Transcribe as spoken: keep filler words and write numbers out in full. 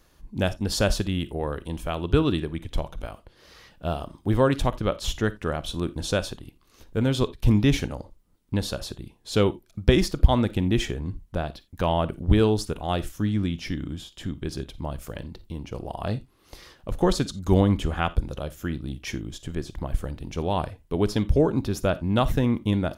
necessity or infallibility that we could talk about. Um, we've already talked about strict or absolute necessity. Then there's a conditional necessity. So based upon the condition that God wills that I freely choose to visit my friend in July, of course it's going to happen that I freely choose to visit my friend in July. But what's important is that nothing in that